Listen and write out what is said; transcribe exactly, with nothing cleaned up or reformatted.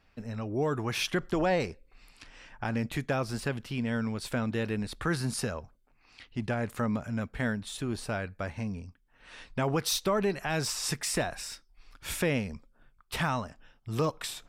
An award was stripped away. And in two thousand seventeen, Aaron was found dead in his prison cell. He died from an apparent suicide by hanging. Now, what started as success, fame, talent, looks,